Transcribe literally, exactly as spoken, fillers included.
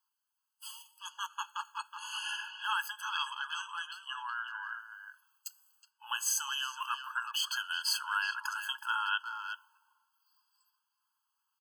No, I think I, I really like your mycelium approach to this, right? Because I think that